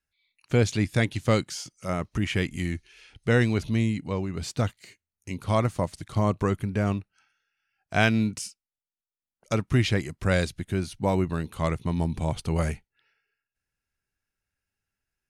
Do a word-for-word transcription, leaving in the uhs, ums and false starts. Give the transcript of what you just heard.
Firstly, thank you, folks. I uh, appreciate you bearing with me while we were stuck in Cardiff after the car had broken down. And I'd appreciate your prayers because while we were in Cardiff, my mum passed away.